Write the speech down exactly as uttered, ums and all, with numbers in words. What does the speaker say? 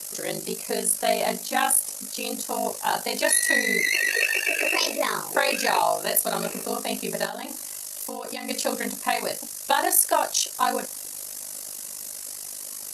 because they are just gentle, uh, they're just too fragile. Fragile, that's what I'm looking for, thank you, darling, for younger children to play with. Butterscotch, I would